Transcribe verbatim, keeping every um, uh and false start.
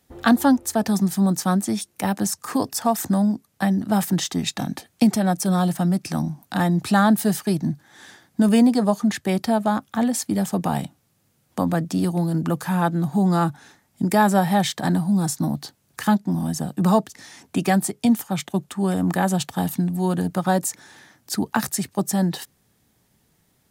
Anfang zweitausendfünfundzwanzig gab es kurz Hoffnung, ein Waffenstillstand, internationale Vermittlung, einen Plan für Frieden. Nur wenige Wochen später war alles wieder vorbei. Bombardierungen, Blockaden, Hunger. In Gaza herrscht eine Hungersnot. Krankenhäuser, überhaupt die ganze Infrastruktur im Gazastreifen wurde bereits zu achtzig Prozent